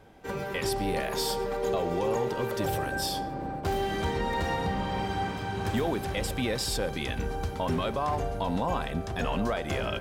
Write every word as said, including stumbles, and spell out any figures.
S B S, a world of difference. You're with S B S Serbian, on mobile, online and on radio.